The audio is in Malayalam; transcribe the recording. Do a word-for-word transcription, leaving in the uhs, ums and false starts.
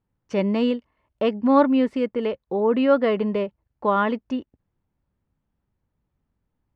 ചെന്നൈയിൽ എഗ്മോർ മ്യൂസിയത്തിലെ ഓഡിയോ ഗൈഡിൻ്റെ ക്വാളിറ്റി